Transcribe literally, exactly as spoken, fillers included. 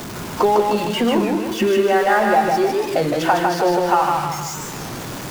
Go into Juliana Yazid and Chan So Ha.